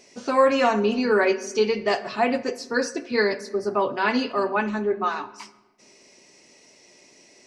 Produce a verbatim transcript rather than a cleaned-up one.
Authority on Meteorites stated that the height of its first appearance was about ninety or one hundred miles.